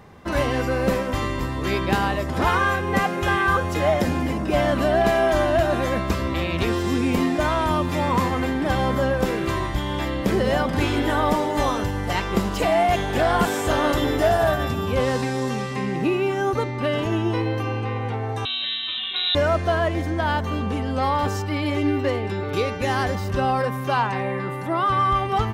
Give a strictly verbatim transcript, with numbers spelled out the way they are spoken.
River, we gotta climb that mountain together. And if we love one another, there'll be no one that can take us under. Together we can heal the pain. Nobody's life will be lost in vain. You gotta start a fire from